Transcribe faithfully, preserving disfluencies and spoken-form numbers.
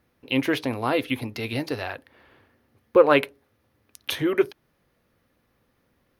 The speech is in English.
interesting life, you can dig into that. But like two to